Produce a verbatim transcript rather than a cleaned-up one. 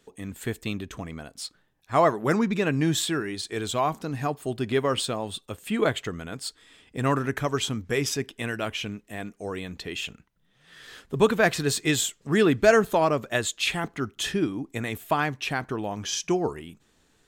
in fifteen to twenty minutes. However, when we begin a new series, it is often helpful to give ourselves a few extra minutes in order to cover some basic introduction and orientation. The book of Exodus is really better thought of as chapter two in a five-chapter long story